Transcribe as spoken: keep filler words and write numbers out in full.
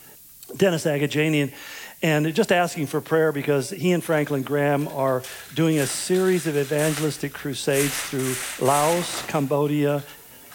Dennis Agajanian, and just asking for prayer because he and Franklin Graham are doing a series of evangelistic crusades through Laos, Cambodia,